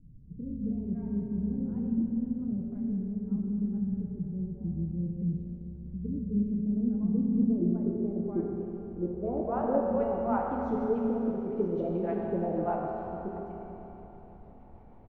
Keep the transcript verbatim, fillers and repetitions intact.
Мы играли в Скандинавии, многие профессионал чемпионата по футболу среди женщин. Здесь продемонстровал немецкий водительской партии. Битва за бой два из шести пунктов пересечения границы с Беларусью.